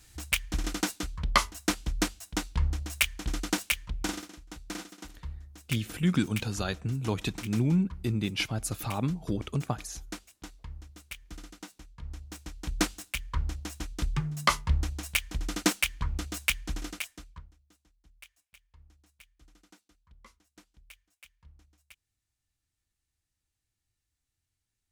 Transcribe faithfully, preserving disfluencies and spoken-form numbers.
Die Flügelunterseiten leuchteten nun in den Schweizer Farben Rot und Weiß.